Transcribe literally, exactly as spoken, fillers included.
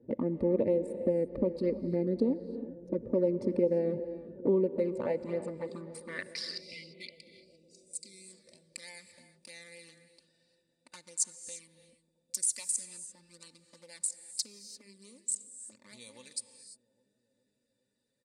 on board as the project manager, so pulling together all of these ideas and visions that Steve and Gareth and Gary and others have been discussing and formulating for the last two, three years. Right? Yeah, well, it's